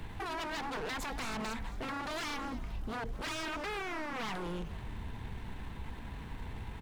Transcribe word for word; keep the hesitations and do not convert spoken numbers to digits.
นี่เป็นวันหยุดราชการนะรู้หรือยังหยุดแล้วด้วย